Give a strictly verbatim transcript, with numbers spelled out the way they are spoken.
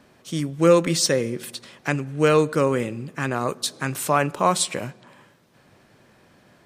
he will be saved and will go in and out and find pasture.